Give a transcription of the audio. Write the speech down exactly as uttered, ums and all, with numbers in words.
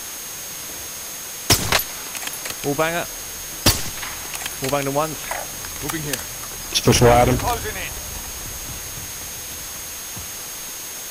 Wall banger. Wall banged him once. Moving here. Just push wide him. Closing in.